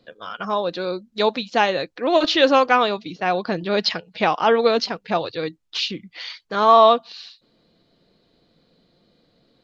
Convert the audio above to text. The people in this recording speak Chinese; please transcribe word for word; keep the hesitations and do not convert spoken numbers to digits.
的嘛，然后我就有比赛的，如果去的时候刚好有比赛，我可能就会抢票啊，如果有抢票我就会去，然后